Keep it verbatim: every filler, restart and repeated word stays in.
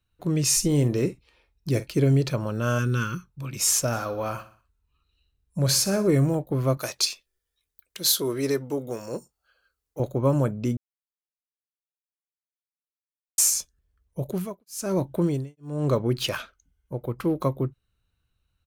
ku misinde gya kilomita munaana buli ssaawa. Mu ssaawa emu okuva kati tusuubira ebbugumu okuba mu digits okuva ku ssaawa kkumi n'emu nga bukya okutuuka ku